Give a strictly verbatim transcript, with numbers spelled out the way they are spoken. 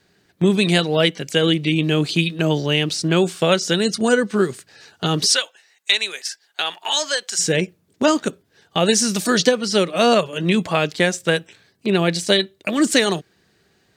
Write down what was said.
moving headlight that's L E D, no heat, no lamps, no fuss, and it's weatherproof. Um, so, anyways, um, all that to say, welcome. Uh, this is the first episode of a new podcast that, you know, I just, I, I want to say on a